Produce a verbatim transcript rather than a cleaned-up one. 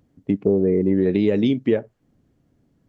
tipo de librería limpia.